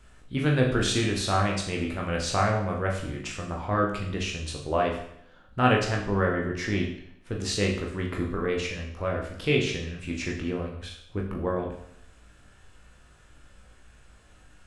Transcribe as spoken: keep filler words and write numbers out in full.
Even the pursuit of science may become an asylum of refuge from the hard conditions of life, not a temporary retreat for the sake of recuperation and clarification in future dealings with the world.